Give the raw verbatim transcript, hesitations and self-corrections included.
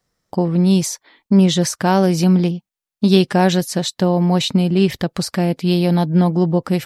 вниз, ниже скалы земли. Ей кажется, что мощный лифт опускает ее на дно глубокой